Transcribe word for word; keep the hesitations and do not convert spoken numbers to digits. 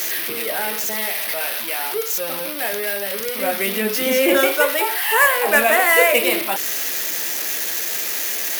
we are back, but yeah, so something like we are like radio, radio G G or something. Hi, we're back.